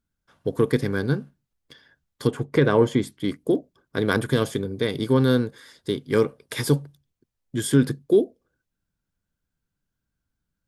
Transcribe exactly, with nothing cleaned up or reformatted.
뭐 그렇게 되면은 더 좋게 나올 수 있을 수도 있고 아니면 안 좋게 나올 수 있는데 이거는 이제 여러, 계속 뉴스를 듣고